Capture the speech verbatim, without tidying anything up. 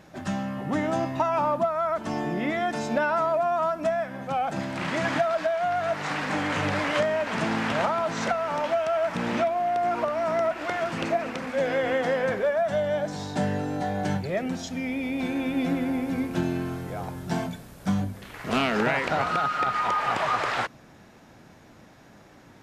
Willpower, it's now or never. Give your love to me and I'll shower your heart with tenderness in the sleep. Yeah. All right.